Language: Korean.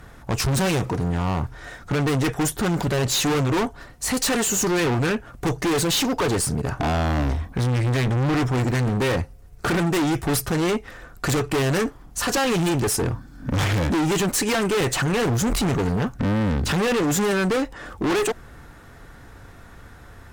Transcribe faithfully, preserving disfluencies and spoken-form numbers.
어, 중상이었거든요. 그런데 이제 보스턴 구단의 지원으로 세 차례 수술 후에 오늘 복귀해서 시구까지 했습니다. 아. 그래서 굉장히 눈물을 보이기도 했는데, 그런데 이 보스턴이 그저께는 사장이 해임됐어요. 네. 근데 이게 좀 특이한 게 작년에 우승팀이거든요. 음. 작년에 우승했는데 올해 좀